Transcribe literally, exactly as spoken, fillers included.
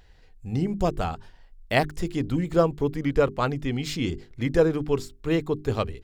নিম পাতা এক থেকে দুই গ্রাম প্রতি লিটার পানিতে মিশিয়ে লিটারের উপর স্প্রে করতে হবে